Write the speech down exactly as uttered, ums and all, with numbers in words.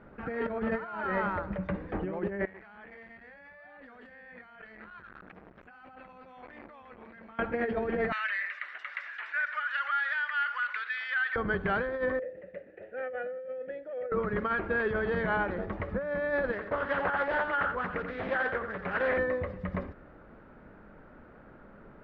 Yo llegaré, yo llegaré, yo llegaré. Sábado, domingo, lunes, martes, yo llegaré. Después de Guayama, ¿cuántos días yo me echaré? Sábado, domingo, lunes, martes, yo llegaré. Eh, después de Guayama, ¿cuántos días yo me echaré?